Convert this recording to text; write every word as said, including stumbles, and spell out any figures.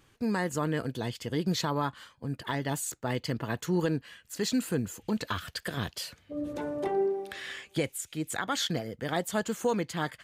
Mal Sonne und leichte Regenschauer und all das bei Temperaturen zwischen fünf und acht Grad. Jetzt geht's aber schnell. Bereits heute Vormittag